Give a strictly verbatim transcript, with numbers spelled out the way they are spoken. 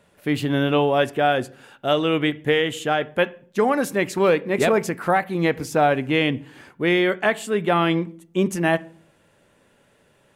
fishing and it always goes a little bit pear-shaped. But join us next week. Next yep. week's a cracking episode again. We're actually going internet